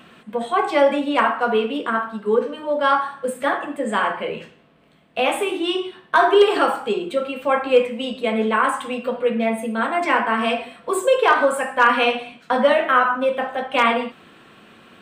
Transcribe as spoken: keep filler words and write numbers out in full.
बहुत जल्दी ही आपका बेबी आपकी गोद में होगा, उसका इंतज़ार करें। ऐसे ही अगले हफ्ते जो कि फोर्टियथ वीक यानी लास्ट वीक ऑफ प्रेगनेंसी माना जाता है, उसमें क्या हो सकता है, अगर आपने तब तक कैरी